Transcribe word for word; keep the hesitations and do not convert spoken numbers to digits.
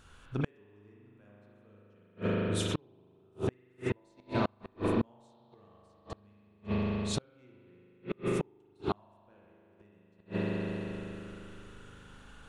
The middle within the belt of verdure was floored with a thick, glossy carpet of moss and grass intermingled, so yielding that the foot was half buried within it.